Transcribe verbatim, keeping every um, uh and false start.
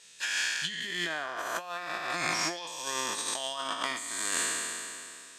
You can now find Crossroads on Instagram.